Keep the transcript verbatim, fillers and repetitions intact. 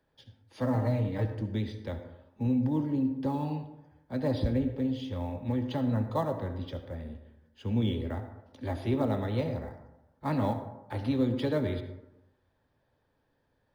Fra lei e il tubista, un Burlington, adesso è in pensione, ma il c'hanno ancora per diciapeni. Sua muiera la feva la maiera. Ah no, al divo il c'è da vista.